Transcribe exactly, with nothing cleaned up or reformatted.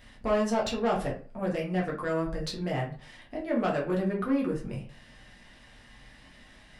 Boys ought to rough it, or they never grow up into men, and your mother would have agreed with me.